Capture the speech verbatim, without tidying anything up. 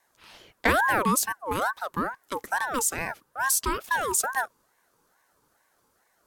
I noticed that many people, including myself, will start feeling something.